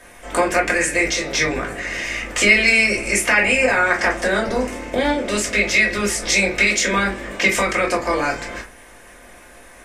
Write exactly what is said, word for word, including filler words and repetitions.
contra a presidente Dilma, que ele estaria acatando um dos pedidos de impeachment que foi protocolado.